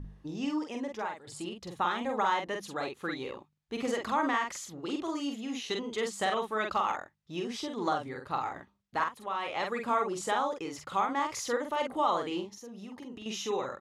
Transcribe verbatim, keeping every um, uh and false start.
You in the driver's seat to find a ride that's right for you. Because at CarMax, we believe you shouldn't just settle for a car. You should love your car. That's why every car we sell is CarMax certified quality, so you can be sure